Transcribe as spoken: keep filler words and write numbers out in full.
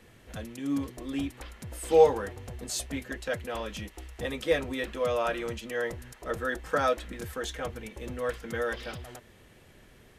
a new leap forward in speaker technology. And again, we at Doyle Audio Engineering are very proud to be the first company in North America